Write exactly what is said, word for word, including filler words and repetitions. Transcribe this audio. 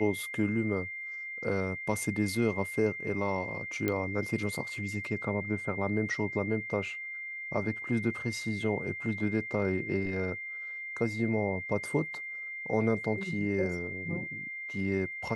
chose que l'humain euh, passait des heures à faire et là, tu as l'intelligence artificielle qui est capable de faire la même chose, la même tâche, avec plus de précision et plus de détails et euh, quasiment pas de faute, en un temps qui est, euh, qui est